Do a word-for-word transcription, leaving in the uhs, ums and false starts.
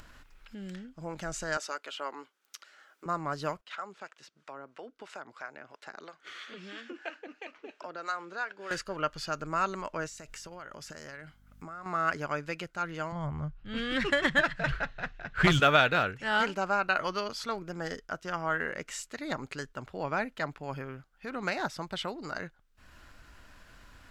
Mm. Hon kan säga saker som: mamma, jag kan faktiskt bara bo på femstjärniga hotell. Mm. Och den andra går i skola på Södermalm och är sex år och säger: mamma, jag är vegetarian. Mm. Skilda världar. Ja. Skilda världar. Och då slog det mig att jag har extremt liten påverkan på hur, hur de är som personer.